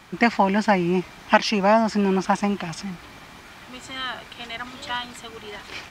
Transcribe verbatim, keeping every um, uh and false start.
De folios ahí archivados y no nos hacen caso. Me genera mucha inseguridad.